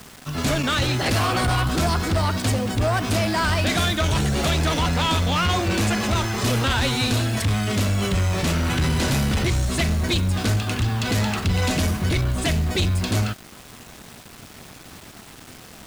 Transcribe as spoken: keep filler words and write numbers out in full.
Tonight they're gonna rock, rock, rock till broad daylight. They're going to rock, going to rock around the clock tonight. Hit the beat, hit the beat.